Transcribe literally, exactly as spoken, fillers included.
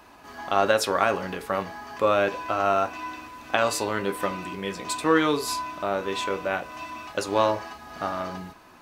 Uh, that's where I learned it from. But uh, I also learned it from the Amazing Tutorials. Uh, they showed that as well. Um,